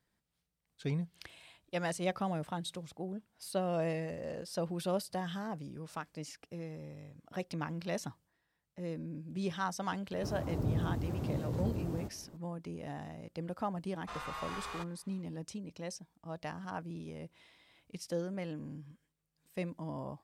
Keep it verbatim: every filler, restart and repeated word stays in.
Trine? Jamen altså, jeg kommer jo fra en stor skole, så, øh, så hos os, der har vi jo faktisk øh, rigtig mange klasser. Øh, vi har så mange klasser, at vi har det, vi kalder Ung E U X, hvor det er dem, der kommer direkte fra folkeskolens niende eller tiende klasse, og der har vi øh, et sted mellem fem og